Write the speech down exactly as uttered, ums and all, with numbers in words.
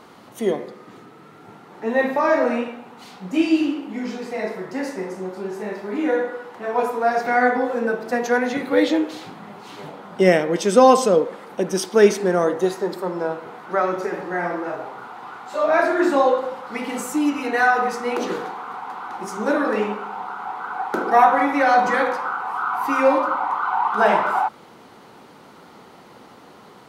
field. And then finally, D usually stands for distance, and that's what it stands for here. And what's the last variable in the potential energy equation? Yeah, which is also a displacement or a distance from the relative ground level. So as a result, we can see the analogous nature. It's literally property of the object, field, length.